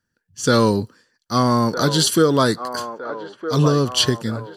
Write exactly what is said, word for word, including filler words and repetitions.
So, um, so I just feel like um, I, just feel I love like, chicken. Um, I just